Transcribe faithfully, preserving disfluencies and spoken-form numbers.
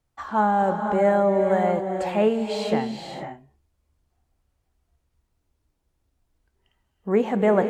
Habilitation. Rehabilitation.